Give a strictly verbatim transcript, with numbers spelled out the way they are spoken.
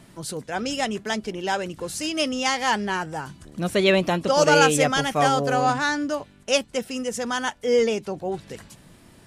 Nosotras, amiga, ni planche, ni lave, ni cocine, ni haga nada. No se lleven tanto por ella, por favor. Toda la semana he estado trabajando. Este fin de semana le tocó a usted.